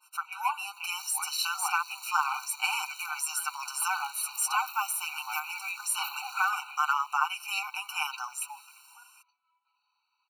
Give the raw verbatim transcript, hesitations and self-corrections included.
For premium gifts to show-stopping flowers and irresistible desserts, start by saving thirty-three percent with Prime on all body care and candles.